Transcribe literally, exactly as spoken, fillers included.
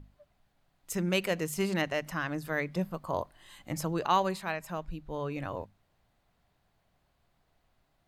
to make a decision at that time is very difficult. And so we always try to tell people, you know,